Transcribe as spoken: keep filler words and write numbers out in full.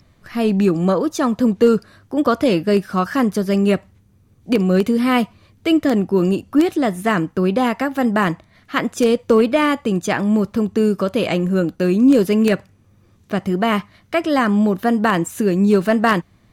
hay biểu mẫu trong thông tư cũng có thể gây khó khăn cho doanh nghiệp. Điểm mới thứ hai, tinh thần của nghị quyết là giảm tối đa các văn bản, hạn chế tối đa tình trạng một thông tư có thể ảnh hưởng tới nhiều doanh nghiệp. Và thứ ba, cách làm một văn bản sửa nhiều văn bản